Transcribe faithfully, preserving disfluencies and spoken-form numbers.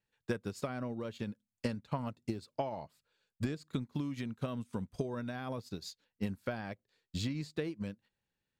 that the Sino-Russian entente is off. This conclusion comes from poor analysis. In fact, Xi's statement